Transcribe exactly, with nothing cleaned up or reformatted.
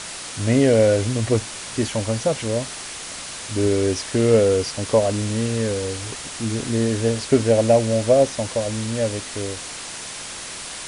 Mais euh, je me pose des questions comme ça, tu vois. De est-ce que euh, c'est encore aligné, euh, les- les- est-ce que vers là où on va, c'est encore aligné avec, euh,